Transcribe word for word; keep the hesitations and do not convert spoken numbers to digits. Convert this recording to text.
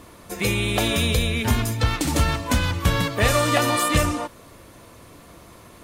Pero ya no siento